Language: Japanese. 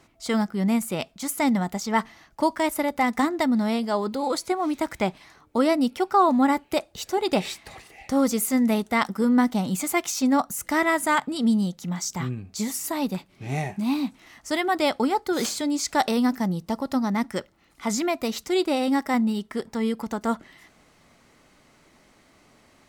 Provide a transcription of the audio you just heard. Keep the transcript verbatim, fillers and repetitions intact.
小学よねん生、じゅっさいの私は公開されたガンダムの映画をどうしても見たくて、親に許可をもらって一人で当時住んでいた群馬県伊勢崎市のスカラ座に見に行きました、うん、じゅっさいで、ねえねえ、それまで親と一緒にしか映画館に行ったことがなく、初めて一人で映画館に行くということと、